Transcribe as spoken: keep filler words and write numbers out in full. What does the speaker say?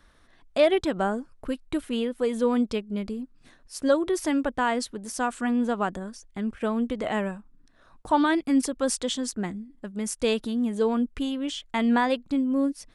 Irritable, quick to feel for his own dignity, slow to sympathize with the sufferings of others, and prone to the error common in superstitious men of mistaking his own peevish and malignant moods